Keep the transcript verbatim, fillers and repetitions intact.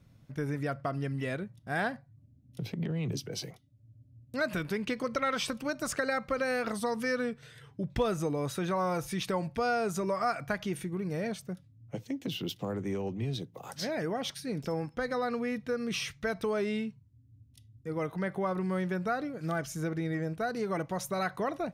Te has enviado para a minha mulher? Hã? The figurine is missing. Então, tenho que encontrar a estatueta, se calhar, para resolver o puzzle. Ou seja, lá, se isto é um puzzle. Ou... Ah, está aqui a figurinha, é esta? I think this was part of the old music box. É, eu acho que sim. Então, pega lá no item, espeta-o aí. E agora, como é que eu abro o meu inventário? Não é preciso abrir o inventário. E agora, posso dar à corda?